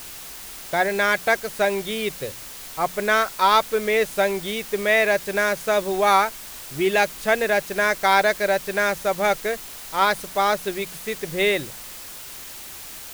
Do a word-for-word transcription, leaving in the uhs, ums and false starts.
कर्नाटक सङ्गीत अपना आपमे सङ्गीतमय रचनासभ वा विलक्षण रचनाकारक रचनासभक आसपास विकसित भेल।